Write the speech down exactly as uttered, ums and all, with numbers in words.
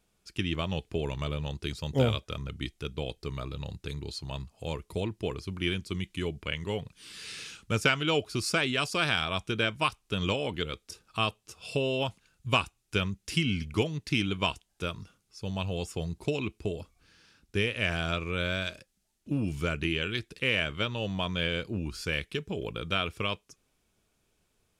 skriva något på dem eller någonting sånt där, ja. Att den bytte datum eller någonting då, så man har koll på det, så blir det inte så mycket jobb på en gång. Men sen vill jag också säga så här, att det där vattenlagret, att ha vatten, tillgång till vatten som man har sån koll på, det är eh, ovärderligt även om man är osäker på det, därför att